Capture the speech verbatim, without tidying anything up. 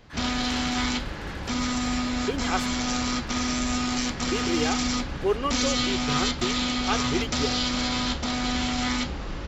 ᱤᱧ ᱟᱥ ᱵᱤᱞ ᱨᱮᱭᱟᱜ ᱵᱚᱨᱱᱚᱱ ᱫᱚ ᱵᱤᱵᱷᱨᱟᱱᱛᱤ ᱟᱨ ᱦᱤᱲᱤᱡ ᱜᱮᱭᱟ ᱾